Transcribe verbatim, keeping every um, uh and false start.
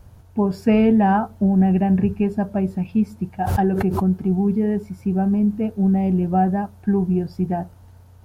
Posee la una gran riqueza paisajística, a lo que contribuye decisivamente una elevada pluviosidad.